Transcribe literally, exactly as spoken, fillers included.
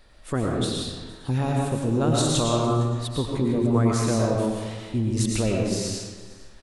Friends, I have for the last time spoken of myself in this place.